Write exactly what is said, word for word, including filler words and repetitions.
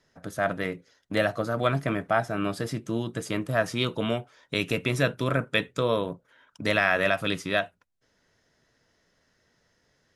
a pesar de, de las cosas buenas que me pasan. No sé si tú te sientes así o cómo, eh, qué piensas tú respecto de la, de la felicidad.